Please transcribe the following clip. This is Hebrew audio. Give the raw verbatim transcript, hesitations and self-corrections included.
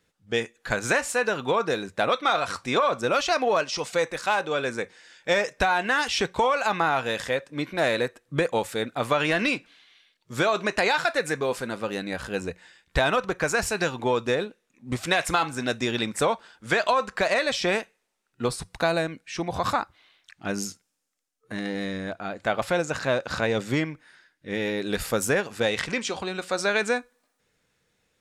בכזה סדר גודל, טענות מערכתיות, זה לא שאמרו על שופט אחד או על איזה, טענה שכל המערכת מתנהלת באופן עברייני, ועוד מטייחת את זה באופן עברייני אחרי זה. טענות בכזה סדר גודל, בפני עצמם זה נדיר למצוא, ועוד כאלה שלא סופקה להם שום הוכחה. אז אה, את הערפל הזה חי, חייבים אה, לפזר, והיחידים שיכולים לפזר את זה,